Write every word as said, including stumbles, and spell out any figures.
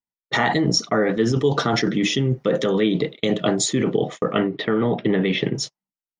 Patents are a visible contribution but delayed and unsuitable for internal innovations.